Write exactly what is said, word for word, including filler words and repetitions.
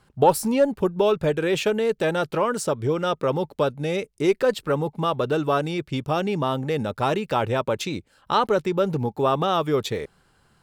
Bosnian football ફેડરેશને તેના ત્રણ સભ્યોના પ્રમુખપદને એક જ પ્રમુખમાં બદલવાની ફિફાની માંગને નકારી કાઢ્યા પછી આ પ્રતિબંધ મૂકવામાં આવ્યો છે.